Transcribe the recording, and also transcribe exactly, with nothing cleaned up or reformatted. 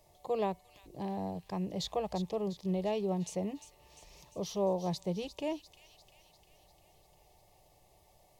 eskola, uh, kan, eskola kantorunera joan zen, oso gazterike,